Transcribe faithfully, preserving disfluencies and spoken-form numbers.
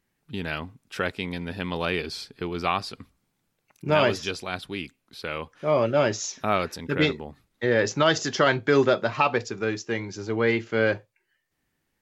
you know, trekking in the Himalayas. It was awesome. Nice. That was just last week. So. Oh, nice. Oh, it's incredible. I mean, yeah, it's nice to try and build up the habit of those things as a way for